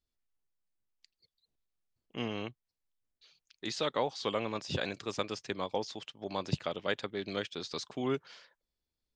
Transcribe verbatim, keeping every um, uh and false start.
Mhm. Ich sage auch, solange man sich ein interessantes Thema raussucht, wo man sich gerade weiterbilden möchte, ist das cool.